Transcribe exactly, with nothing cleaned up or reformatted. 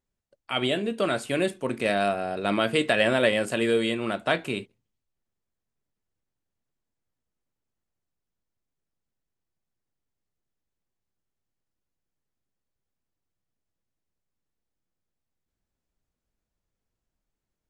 Habían detonaciones porque a la mafia italiana le habían salido bien un ataque.